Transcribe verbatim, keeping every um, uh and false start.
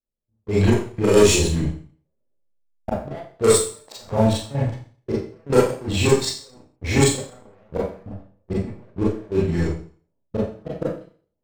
et pleurait Jésus. Et pleure juste, juste de Dieu.